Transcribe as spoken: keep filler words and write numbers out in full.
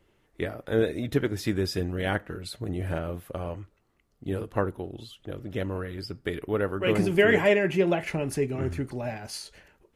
Yeah, and you typically see this in reactors when you have, um, you know, the particles, you know, the gamma rays, the beta, whatever. Right, because a very high energy electron, say, going mm-hmm. through glass,